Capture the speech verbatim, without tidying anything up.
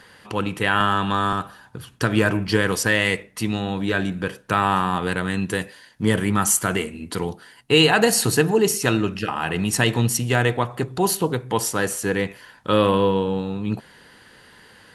Politeama, tutta via Ruggero settimo, via Libertà, veramente mi è rimasta dentro. E adesso se volessi alloggiare, mi sai consigliare qualche posto che possa essere eh, in